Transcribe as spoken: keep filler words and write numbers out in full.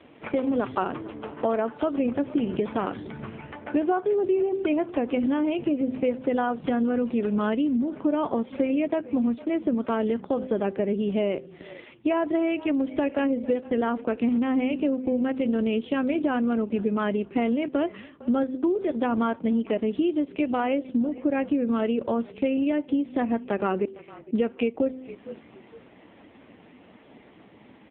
से मुलाकात और अब खबरें तफसील के साथ। वज़ारत वज़ीर सेहत का कहना है कि हिस्से इख्तिलाफ जानवरों की बीमारी मुँह खुरा ऑस्ट्रेलिया तक पहुँचने से मुताल्लिक़ खौफज़दा कर रही है। याद रहे कि मुश्तरका हिज़्ब इख्तिलाफ का कहना है कि हुकूमत इंडोनेशिया में जानवरों की बीमारी फैलने पर मजबूत इक़दाम नहीं कर रही, जिसके बायस मुँह खुरा की बीमारी ऑस्ट्रेलिया की सरहद तक आ गई, जबकि कुछ